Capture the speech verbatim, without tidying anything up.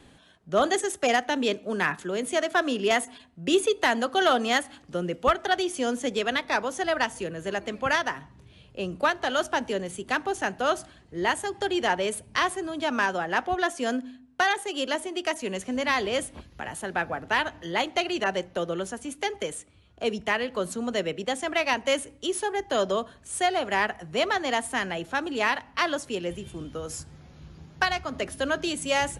donde se espera también una afluencia de familias visitando colonias donde por tradición se llevan a cabo celebraciones de la temporada. En cuanto a los panteones y camposantos, las autoridades hacen un llamado a la población para seguir las indicaciones generales para salvaguardar la integridad de todos los asistentes, evitar el consumo de bebidas embriagantes y sobre todo celebrar de manera sana y familiar a los fieles difuntos. Para Contexto Noticias,